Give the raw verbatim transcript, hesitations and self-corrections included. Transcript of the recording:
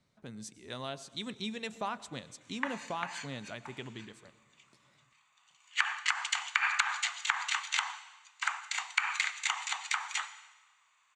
happens unless even even if Fox wins. Even if Fox wins, I think it'll be different.